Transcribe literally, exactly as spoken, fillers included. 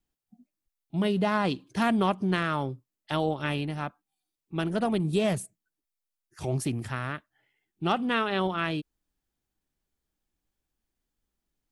ไม่ได้ถ้า not now แอล โอ ไอ นะครับมันก็ต้องเป็น yes ของสินค้า not now แอล โอ ไอ